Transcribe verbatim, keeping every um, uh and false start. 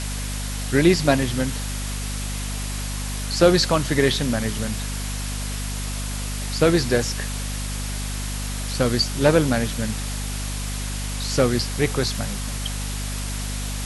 release management, service configuration management, service desk, service level management, service request management.